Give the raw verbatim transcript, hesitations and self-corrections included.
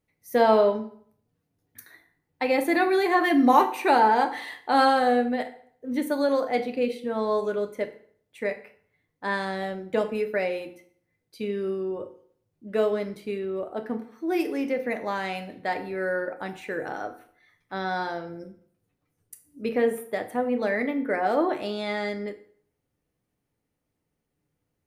So, I guess I don't really have a mantra, um, just a little educational little tip, trick. Um, don't be afraid to go into a completely different line that you're unsure of. Um, because that's how we learn and grow, and